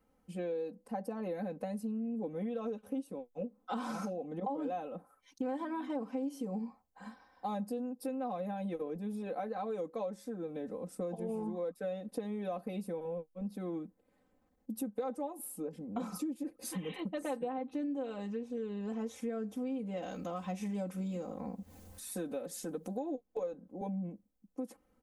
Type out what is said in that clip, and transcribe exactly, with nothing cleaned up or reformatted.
就是他家里人很担心我们遇到黑熊，然啊，后我们就回哦，来了。你们那边还有黑熊？啊，真真的好像有，就是而且还会有告示的那种，说就是如哦，果真真遇到黑熊，就就不要装死什么的，就是什么东西。那感觉还真的就是还是要注意点的，还是要注意的。嗯是的，是的。不过我我不